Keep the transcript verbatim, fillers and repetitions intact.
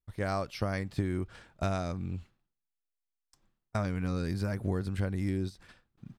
out trying to um I don't even know the exact words I'm trying to use.